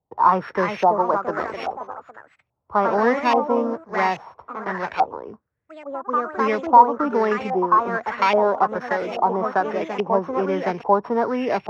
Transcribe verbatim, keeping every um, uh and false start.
I still struggle with the most. Prioritizing rest and recovery. We are probably going to do entire episodes on this subject because it is unfortunately a